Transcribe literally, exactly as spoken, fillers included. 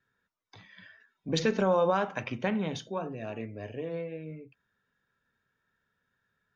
Beste traba bat Akitania eskualdearen berreraikitzearekin lotuta dago.